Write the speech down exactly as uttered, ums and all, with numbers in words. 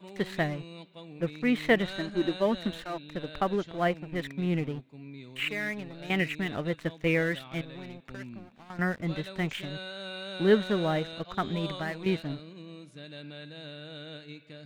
to say, the free citizen who devotes himself to the public life of his community, sharing in the management of its affairs and winning personal honor and distinction, lives a life accompanied by reason.